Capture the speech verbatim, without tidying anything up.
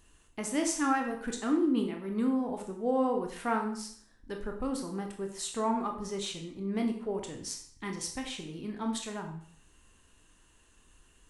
As this, however, could only mean a renewal of the war with France, the proposal met with strong opposition in many quarters, and especially in Amsterdam.